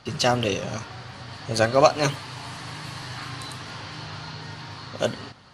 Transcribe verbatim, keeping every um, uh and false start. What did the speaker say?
Việt Tram để hướng dẫn các bạn nhé.